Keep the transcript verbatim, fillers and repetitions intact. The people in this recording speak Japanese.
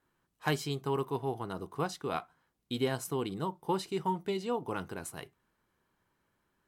配信登録方法など詳しくは、イデアストーリーの公式ホームページをご覧ください。